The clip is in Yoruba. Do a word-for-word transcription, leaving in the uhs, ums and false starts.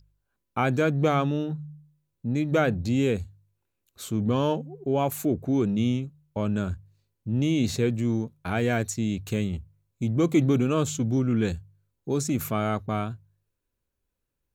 Ajá gbá a mú nígbà díẹ̀ ṣùgbọ́n ó wá fò kúrò ní ọ̀nà ní ìṣẹ́jú àáyá ti ìkẹyìn. Ìgbòkègbodò náà ṣubú lulẹ̀ ó sì farapa.